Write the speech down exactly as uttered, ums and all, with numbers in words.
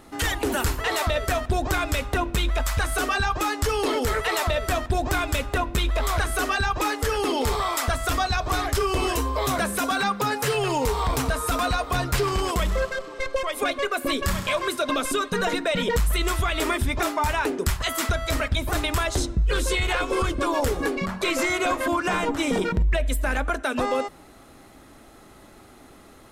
Ela bebeu cuca, meteu pica, tá sabala banju. Ela bebeu cuca, meteu pica, tá sabala banju. Tá sabala banju, tá sabala banju, tá sabala banju. Foi tipo assim, eu me sou do Machuto da Ribeirinha. Se não vale mais fica parado. Esse toque é pra quem sabe mais. Não gira muito, quem gira é o volante. Black Star apertando o botão.